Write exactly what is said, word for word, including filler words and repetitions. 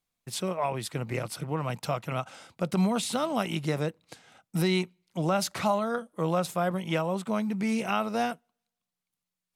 It's always going to be outside. What am I talking about? But the more sunlight you give it, the less color or less vibrant yellow is going to be out of that.